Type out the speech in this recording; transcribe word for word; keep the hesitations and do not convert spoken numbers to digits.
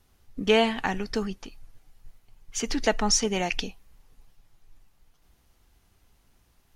Guerre à l'autorité. C'est toute la pensée des laquais.